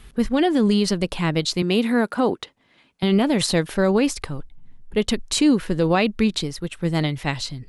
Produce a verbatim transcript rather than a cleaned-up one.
With one of the leaves of the cabbage they made her a coat, and another served for a waistcoat, but it took two for the wide breeches which were then in fashion.